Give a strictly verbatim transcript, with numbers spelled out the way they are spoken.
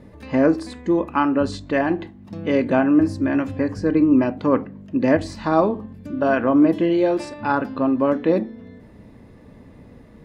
helps to understand a garment's manufacturing method. That's how the raw materials are converted.